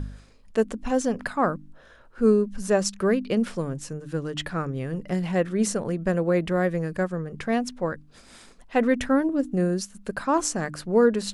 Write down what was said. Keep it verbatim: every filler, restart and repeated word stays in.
that the peasant Karp, who possessed great influence in the village commune and had recently been away driving a government transport, had returned with news that the Cossacks were destroying